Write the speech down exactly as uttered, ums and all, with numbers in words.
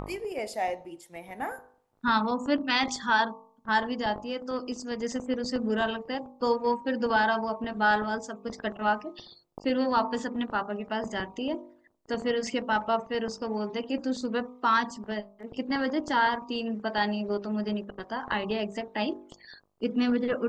भी है शायद बीच में, है ना? हाँ, वो फिर मैच हार हार भी जाती है, तो इस वजह से फिर उसे बुरा लगता है, तो वो फिर दोबारा वो अपने बाल वाल सब कुछ कटवा के फिर वो वापस अपने पापा के पास जाती है। तो फिर उसके पापा फिर उसको बोलते हैं कि तू सुबह पाँच बजे, कितने बजे, चार तीन पता नहीं, वो तो मुझे नहीं पता आइडिया एग्जैक्ट टाइम, इतने बजे